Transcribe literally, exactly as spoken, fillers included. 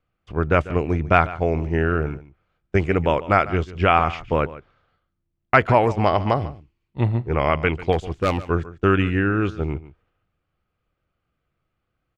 So we're definitely back home here and thinking about not just Josh, but I call his mom mom. Mm-hmm. You know, I've been close with them for thirty years, and